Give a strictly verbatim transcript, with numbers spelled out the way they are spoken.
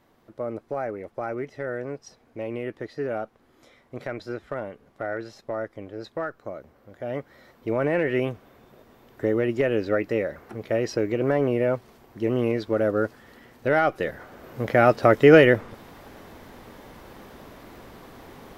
up on the flywheel. Flywheel turns, magneto picks it up, and comes to the front, fires a spark into the spark plug. Okay, you want energy, great way to get it is right there. Okay, so get a magneto, get them used, whatever, they're out there. Okay, I'll talk to you later.